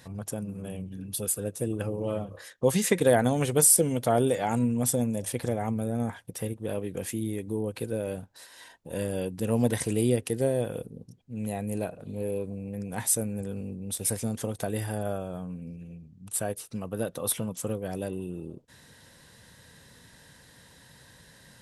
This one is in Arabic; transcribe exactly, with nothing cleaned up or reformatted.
عامة من المسلسلات اللي هو هو في فكرة، يعني هو مش بس متعلق عن مثلا الفكرة العامة اللي أنا حكيتها لك بقى، بيبقى فيه جوه كده آه، دراما داخلية كده. يعني لا، من أحسن المسلسلات اللي أنا اتفرجت عليها من ساعة ما بدأت أصلا أتفرج على